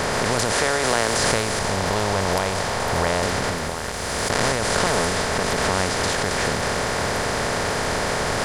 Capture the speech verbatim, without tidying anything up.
It was a fairy landscape in blue and white, red and black, a play of colors that defies description.